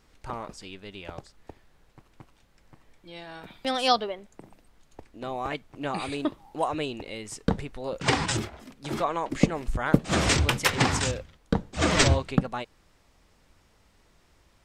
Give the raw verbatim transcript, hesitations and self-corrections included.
parts of your videos. Yeah. I mean, like you're doing. No, I no. I mean, what I mean is people. You've got an option on Fraps to split it into four gigabyte.